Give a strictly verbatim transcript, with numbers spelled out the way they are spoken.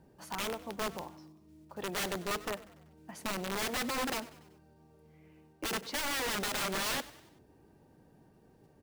pasaulio pabaigos, kuri gali būti asmeninė arba bendra. Ir čia yra bendra